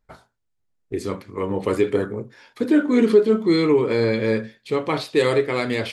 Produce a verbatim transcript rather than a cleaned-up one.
Eles vão, vão fazer pergunta. Foi tranquilo, foi tranquilo. É, é, tinha uma parte teórica lá meio